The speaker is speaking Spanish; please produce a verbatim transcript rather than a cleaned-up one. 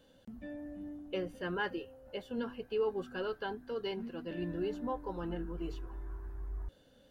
El Samadhi es un objetivo buscado tanto dentro del hinduismo como en el budismo.